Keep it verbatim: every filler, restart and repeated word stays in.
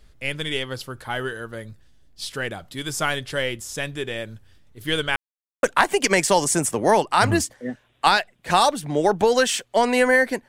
Anthony Davis for Kyrie Irving, straight up. Do the sign and trade, send it in. If you're the Mavs, but I think it makes all the sense in the world. I'm mm-hmm. just, yeah. I Cobb's more bullish on the American.